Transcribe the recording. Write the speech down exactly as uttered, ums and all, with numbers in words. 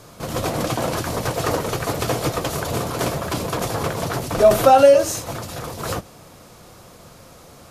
Yo, fellas.